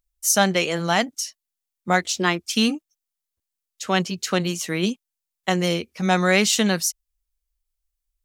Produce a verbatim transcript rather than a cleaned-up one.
Sunday in Lent, March nineteenth, twenty twenty-three, and the commemoration of